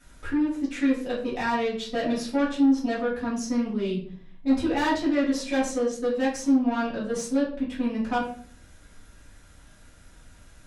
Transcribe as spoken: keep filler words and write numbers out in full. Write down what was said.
prove the truth of the adage that misfortunes never come singly, and to add to their distresses the vexing one of the slip between the cuff